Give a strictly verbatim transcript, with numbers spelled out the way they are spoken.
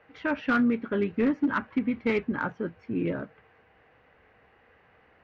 schon mit religiösen Aktivitäten assoziiert.